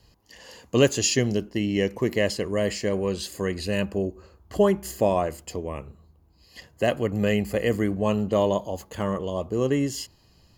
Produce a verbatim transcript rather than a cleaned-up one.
But let's assume that the uh, quick asset ratio was, for example, zero point five to one. That would mean for every one dollar of current liabilities,